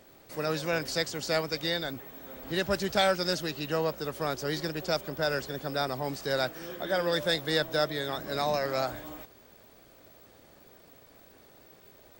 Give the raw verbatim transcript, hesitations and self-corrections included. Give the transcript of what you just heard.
When I was running sixth or seventh again, and he didn't put two tires on this week. He drove up to the front, so he's going to be a tough competitor. It's going to come down to Homestead. I, I got to really thank V F W and, and all our uh,